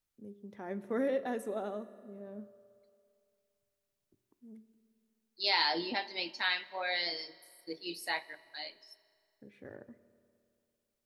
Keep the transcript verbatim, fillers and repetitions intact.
making time for it as well. Yeah. Yeah, you have to make time for it. It's a huge sacrifice. For sure.